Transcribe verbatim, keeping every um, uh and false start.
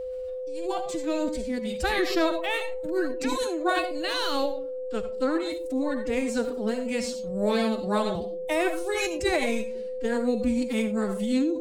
you want to go to hear the entire show, and we're doing right now the thirty-four Days of Lingus Royal Rumble. Every day there will be a review